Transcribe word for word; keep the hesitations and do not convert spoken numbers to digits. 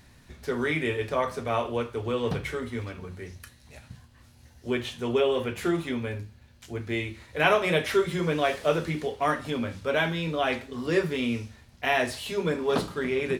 to read it, it talks about what the will of a true human would be. Yeah. Which the will of a true human would be, and I don't mean a true human like other people aren't human, but I mean like living as human was created